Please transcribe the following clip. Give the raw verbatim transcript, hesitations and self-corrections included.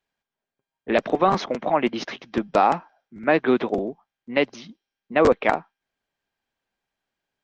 La province comprend les districts de Ba, Magodro, Nadi, Nawaka.